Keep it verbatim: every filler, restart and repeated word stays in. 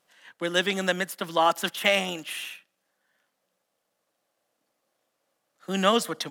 We're living in the midst of lots of change. Who knows what tomorrow